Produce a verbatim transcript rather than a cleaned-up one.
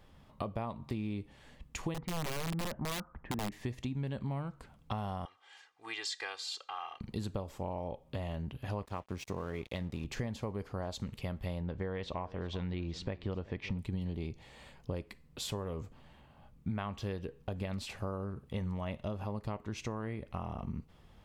about the twenty-nine minute mark to the fifty minute mark, uh, we discuss um, Isabel Fall and Helicopter Story and the transphobic harassment campaign that various authors in the speculative fiction community, like, sort of mounted against her in light of Helicopter Story. Um,